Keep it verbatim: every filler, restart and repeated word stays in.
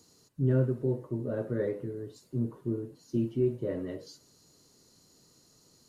Notable collaborators include C. J. Denis.